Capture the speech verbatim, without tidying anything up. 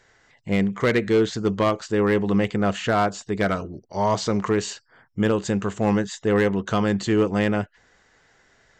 And credit goes to the Bucks. They were able to make enough shots. They got an awesome Chris Middleton performance. They were able to come into Atlanta